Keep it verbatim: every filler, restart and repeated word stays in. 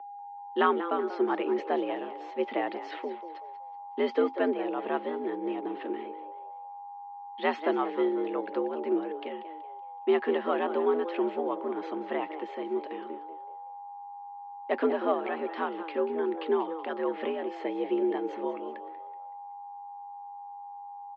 Lampan som hade installerats vid trädets fot lyste upp en del av ravinen nedanför mig. Resten av vyn låg dold i mörker, men jag kunde höra dånet från vågorna som vräkte sig mot ön. Jag kunde höra hur tallkronan knakade och vred sig i vindens våld.